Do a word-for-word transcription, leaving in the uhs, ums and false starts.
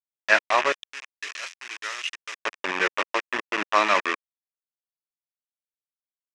Er arbeitet mit der ersten bulgarischen Verfassung, der Verfassung von Tarnów.